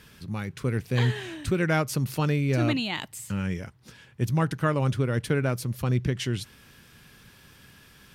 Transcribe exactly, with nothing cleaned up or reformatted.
My Twitter thing. Twittered out some funny... Too uh, many ats. Uh, yeah. It's Mark DiCarlo on Twitter. I tweeted out some funny pictures